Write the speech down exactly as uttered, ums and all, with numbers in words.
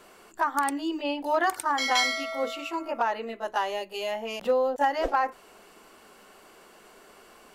कहानी में गोरख खानदान की कोशिशों के बारे में बताया गया है जो सारे बात